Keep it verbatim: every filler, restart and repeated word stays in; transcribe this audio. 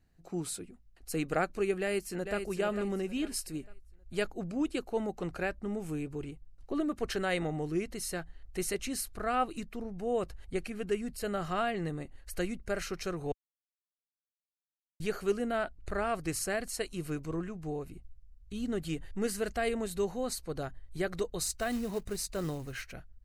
спокусою. Цей брак проявляється не так у явному невірстві, як у будь-якому конкретному виборі. Коли ми починаємо молитися, тисячі справ і турбот, які видаються нагальними, стають першочерговими. Є хвилина правди серця і вибору любові. Іноді ми звертаємось до Господа, як до останнього пристановища.